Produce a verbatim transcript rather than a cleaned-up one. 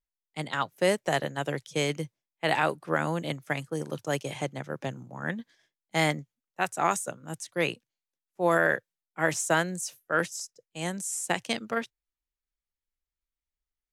an outfit that another kid had outgrown and frankly looked like it had never been worn. And that's awesome. That's great. For our son's first and second birthday,